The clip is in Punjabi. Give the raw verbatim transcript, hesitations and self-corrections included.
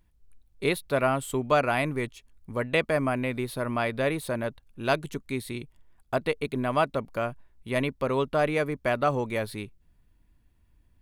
ਇਸ ਤਰ੍ਹਾਂ ਸੂਬਾ ਰਾਏਨ ਵਿੱਚ ਵੱਡੇ ਪੈਮਾਨੇ ਦੀ ਸਰਮਾਏਦਾਰੀ ਸਨਅਤ ਲੱਗ ਚੁੱਕੀ ਸੀ ਅਤੇ ਇੱਕ ਨਵਾਂ ਤਬਕਾ ਯਾਨੀ ਪਰੋਲਤਾਰੀਆ ਵੀ ਪੈਦਾ ਹੋ ਗਿਆ ਸੀ।